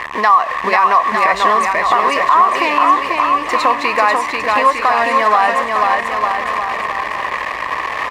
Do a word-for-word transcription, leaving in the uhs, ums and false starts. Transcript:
No, we are not professionals. But we are keen to talk to you guys, to hear what's going on in your lives.